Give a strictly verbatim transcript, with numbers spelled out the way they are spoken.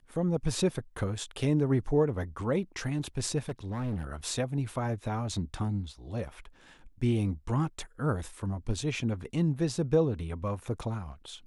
From the Pacific coast came the report of a great trans-Pacific liner of seventy-five thousand tons lift being brought to Earth from a position of invisibility above the clouds.